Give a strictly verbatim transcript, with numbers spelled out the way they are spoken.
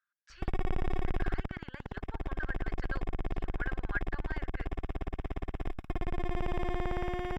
காய்கறில எப்ப கொண்டு வந்து வச்சதோ இவ்வளவு மட்டமா இருக்கு.